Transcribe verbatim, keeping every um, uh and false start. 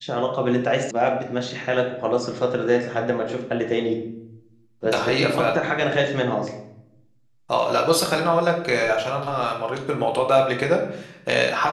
مش علاقة بان انت عايز تبقى بتمشي حالك وخلاص الفترة ديت لحد ما تشوف حل تاني. ده بس حقيقة دي اكتر فعلا. حاجة انا خايف منها اصلا. اه لا بص خليني اقول لك، آه، عشان انا مريت بالموضوع ده قبل كده. آه،